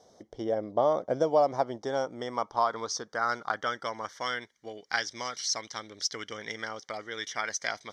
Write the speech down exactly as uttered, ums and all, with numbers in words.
p m mark. And then while I'm having dinner, me and my partner will sit down. I don't go on my phone, well, as much. Sometimes I'm still doing emails, but I really try to stay off my